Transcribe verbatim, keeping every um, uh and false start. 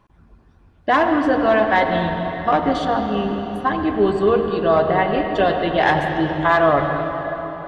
در روزگار قدیم پادشاهی سنگ بزرگی را در یک جاده اصلی قرار داد.